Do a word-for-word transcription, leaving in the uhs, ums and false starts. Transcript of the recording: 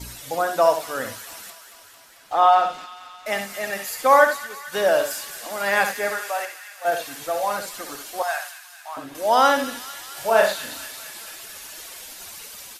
blend all three. Uh, and, and it starts with this. I want to ask everybody a question because I want us to reflect on one question.